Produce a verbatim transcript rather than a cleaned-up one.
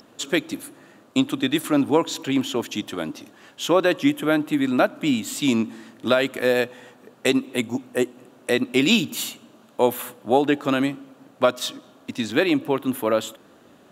perspective into the different work streams of G twenty, so that G twenty will not be seen like a, an, a, an elite of world economy, but it is very important for us